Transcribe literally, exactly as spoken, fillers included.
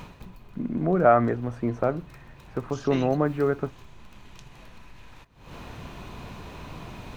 morar mesmo assim, sabe? Se eu fosse um Sim. nômade, eu ia estar